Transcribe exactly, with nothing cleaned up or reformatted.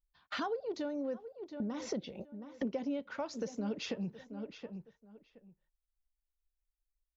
How are you doing with you doing messaging with, and getting across this notion, this notion, this notion?